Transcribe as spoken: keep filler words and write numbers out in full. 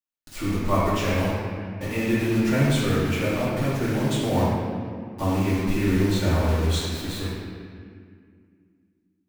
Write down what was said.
through the proper channel and ended in the transfer of jet up country once more on the Imperial salary of sixty-six.